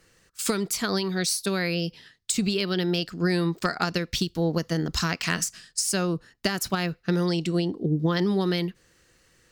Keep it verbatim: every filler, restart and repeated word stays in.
from telling her story to be able to make room for other people within the podcast. So that's why I'm only doing one woman